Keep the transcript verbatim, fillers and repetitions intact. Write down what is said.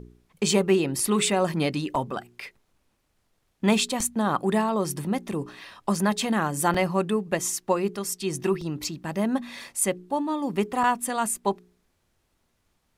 že by jim slušel hnědý oblek. Nešťastná událost v metru, označená za nehodu bez spojitosti s druhým případem, se pomalu vytrácela z pop...